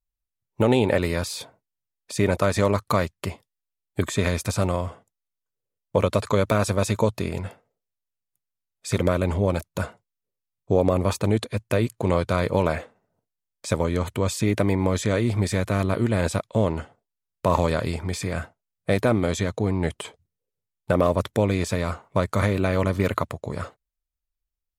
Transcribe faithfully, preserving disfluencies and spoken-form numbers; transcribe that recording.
No niin, Elias. Siinä taisi olla kaikki, yksi heistä sanoo. Odotatko jo pääseväsi kotiin? Silmäilen huonetta. Huomaan vasta nyt, että ikkunoita ei ole. Se voi johtua siitä, mimmoisia ihmisiä täällä yleensä on. Pahoja ihmisiä. Ei tämmöisiä kuin nyt. Nämä ovat poliiseja, vaikka heillä ei ole virkapukuja.